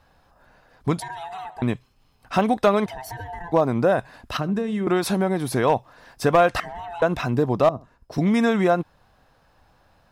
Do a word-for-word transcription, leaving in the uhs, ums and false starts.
문자님, 한국당은 결사라고 하는데 반대 이유를 설명해 주세요. 제발 당을 위한 반대보다 국민을 위한